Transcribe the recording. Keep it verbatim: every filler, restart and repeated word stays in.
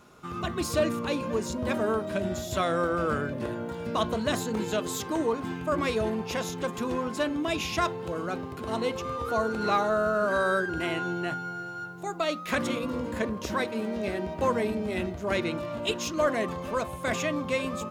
But myself, I was never concerned about the lessons of school, for my own chest of tools and my shop were a college for learning. For by cutting, contriving, and boring and driving, each learned profession gains